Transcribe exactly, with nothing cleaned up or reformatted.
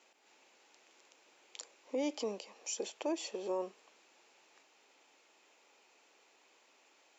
викинги шестой сезон